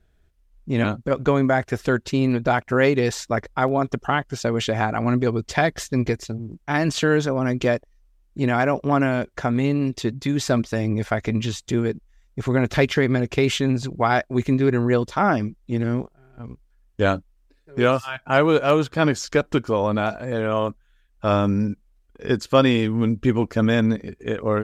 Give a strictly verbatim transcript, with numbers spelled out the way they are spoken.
You know, yeah. going back to thirteen with Doctor Atis, like I want the practice I wish I had. I want to be able to text and get some answers. I want to get, you know, I don't want to come in to do something if I can just do it. If we're going to titrate medications, why we can do it in real time, you know? Um, yeah. You know, I, I was, I was kind of skeptical, and I, you know, um, it's funny when people come in it, or